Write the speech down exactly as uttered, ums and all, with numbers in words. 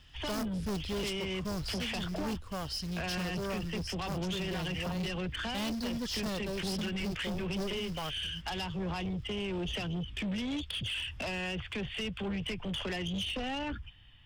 Don't forget the cross and recrossing each other on this abroger la réforme des retraites? Est-ce que c'est pour donner une priorité à la ruralité et aux services publics? Est-ce que c'est pour lutter contre la vie chère?